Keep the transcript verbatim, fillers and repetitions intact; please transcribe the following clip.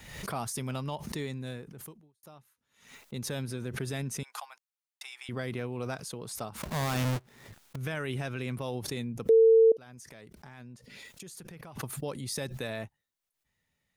casting when I'm not doing the, the football stuff, in terms of the presenting, commentating, T V, radio, all of that sort of stuff. I'm very heavily involved in the landscape. And just to pick up of what you said there,